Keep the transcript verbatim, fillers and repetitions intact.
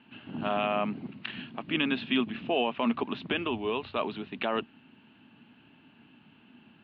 Um, I've been in this field before. I found a couple of spindle whorls. That was with the Garrett